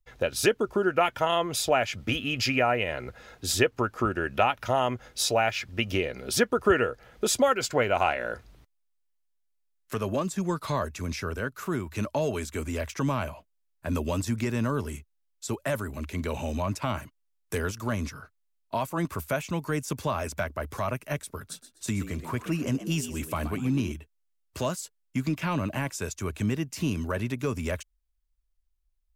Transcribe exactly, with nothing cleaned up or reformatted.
That's ZipRecruiter.com slash B E G I N. ZipRecruiter.com slash begin. ZipRecruiter, the smartest way to hire. For the ones who work hard to ensure their crew can always go the extra mile, and the ones who get in early so everyone can go home on time, there's Grainger, offering professional-grade supplies backed by product experts so you can quickly and easily find what you need. Plus, you can count on access to a committed team ready to go the extra